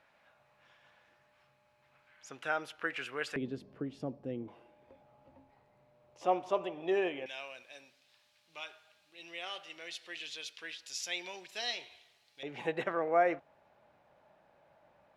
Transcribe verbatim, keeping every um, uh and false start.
Sometimes preachers wish they could just preach something, some something new, you know, and, and but in reality, most preachers just preach the same old thing, maybe in a different way.